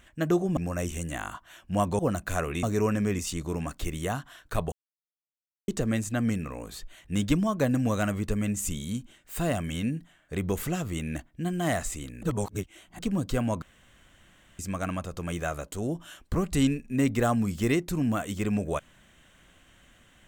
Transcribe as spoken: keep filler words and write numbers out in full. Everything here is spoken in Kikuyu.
na ndũgũma na ihenya. Mwango na Caroline magĩrwo nĩ mĩri cia igũrũ makĩria, carbo vitamins na minerals. Ningĩ mwanga nĩ mwega na vitamin C, thiamine, riboflavin na niacin. Kimwe kĩa mwanga magana matatũ ma ithathatũ, protein nĩ gramu igĩrĩ turuma igĩrĩ mũgwanja.